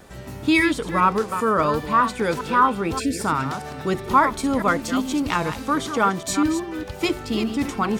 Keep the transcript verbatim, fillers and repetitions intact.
Here's Robert Furrow, pastor of Calvary Tucson, with part two of our teaching out of First John two, fifteen through twenty-four.